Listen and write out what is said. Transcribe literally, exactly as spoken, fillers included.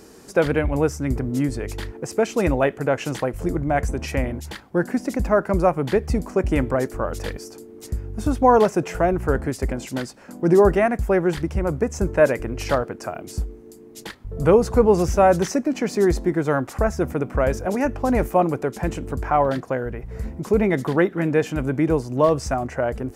It's evident when listening to music, especially in light productions like Fleetwood Mac's The Chain, where acoustic guitar comes off a bit too clicky and bright for our taste. This was more or less a trend for acoustic instruments, where the organic flavors became a bit synthetic and sharp at times. Those quibbles aside, the Signature Series speakers are impressive for the price, and we had plenty of fun with their penchant for power and clarity, including a great rendition of the Beatles' Love soundtrack in